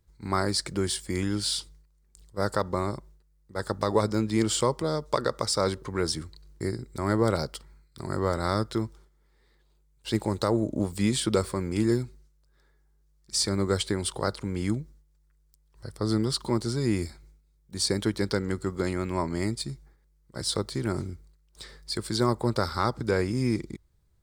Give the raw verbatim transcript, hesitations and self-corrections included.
mais que dois filhos, vai acabar, vai acabar guardando dinheiro só para pagar passagem para o Brasil. E não é barato, não é barato. Sem contar o, o visto da família. Esse ano eu gastei uns quatro mil. Vai fazendo as contas aí. De cento e oitenta mil que eu ganho anualmente, vai só tirando. Se eu fizer uma conta rápida aí,